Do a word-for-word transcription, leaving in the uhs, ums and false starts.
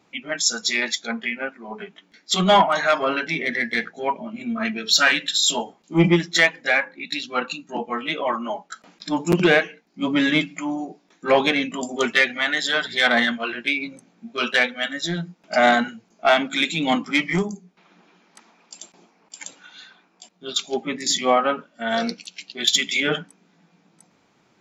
event such as container loaded. So now I have already added that code on in my website, so we will check that it is working properly or not. To do that, you will need to log in into Google Tag Manager. Here I am already in Google Tag Manager and I am clicking on preview. Just copy this U R L and paste it here.